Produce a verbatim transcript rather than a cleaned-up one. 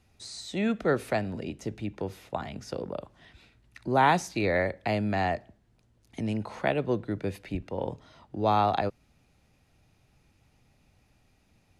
super friendly to people flying solo. Last year, I met an incredible group of people while I